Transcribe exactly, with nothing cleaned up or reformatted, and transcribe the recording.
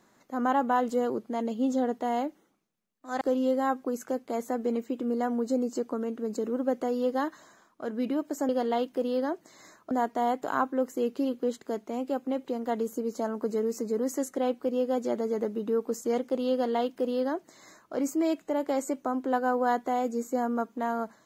तो हमारा बाल जो है उतना नहीं झड़ता है। और करिएगा, आपको इसका कैसा बेनिफिट मिला मुझे नीचे कमेंट में जरूर बताइएगा। और वीडियो पसंद आएगा लाइक करिएगा। आता है तो आप लोग से एक ही रिक्वेस्ट करते हैं कि अपने प्रियंका डीसीबी चैनल को जरूर से जरूर सब्सक्राइब करिएगा, ज्यादा ज्यादा वीडियो को शेयर करिएगा, लाइक करिएगा। और इसमें एक तरह का ऐसे पंप लगा हुआ आता है जिससे हम अपना